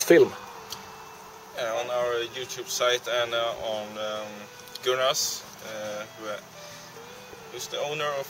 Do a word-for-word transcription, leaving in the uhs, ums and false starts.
film? Uh, on our YouTube site and uh, on um, Gunnars, uh, who, who's the owner of